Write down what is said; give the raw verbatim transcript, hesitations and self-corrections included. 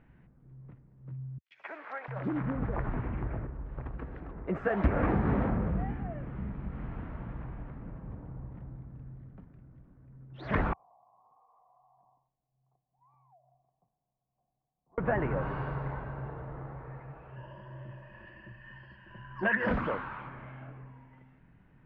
Incendio. Revelio. Levioso.